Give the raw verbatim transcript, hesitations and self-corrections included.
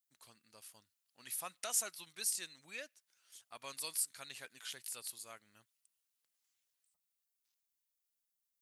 konnten davon. Und ich fand das halt so ein bisschen weird, aber ansonsten kann ich halt nichts Schlechtes dazu sagen, ne?